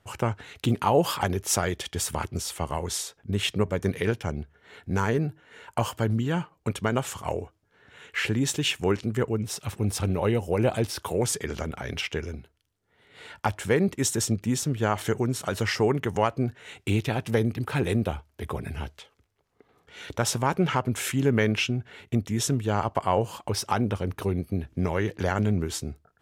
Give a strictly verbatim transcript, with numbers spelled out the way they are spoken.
Da ging auch eine Zeit des Wartens voraus, nicht nur bei den Eltern, nein, auch bei mir und meiner Frau. Schließlich wollten wir uns auf unsere neue Rolle als Großeltern einstellen. Advent ist es in diesem Jahr für uns also schon geworden, ehe der Advent im Kalender begonnen hat. Das Warten haben viele Menschen in diesem Jahr aber auch aus anderen Gründen neu lernen müssen.